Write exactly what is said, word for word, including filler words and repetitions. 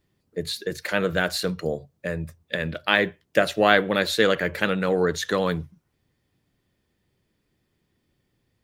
It's it's kind of that simple, and and I that's why when I say, like, I kinda know where it's going